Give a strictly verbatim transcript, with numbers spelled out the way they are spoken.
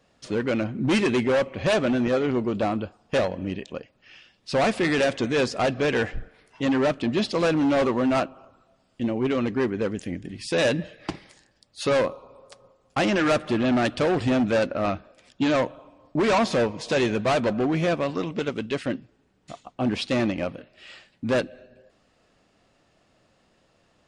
So they're going to immediately go up to heaven, and the others will go down to hell immediately. So I figured after this, I'd better interrupt him just to let him know that we're not, you know, we don't agree with everything that he said. So I interrupted him. I told him that, uh, you know, we also study the Bible, but we have a little bit of a different understanding of it. That